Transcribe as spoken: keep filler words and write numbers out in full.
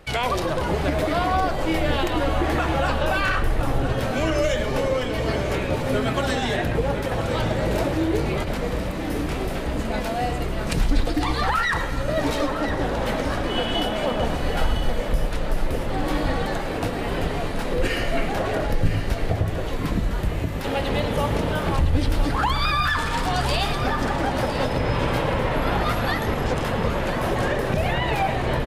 Muy bueno, muy bueno. Lo mejor del día.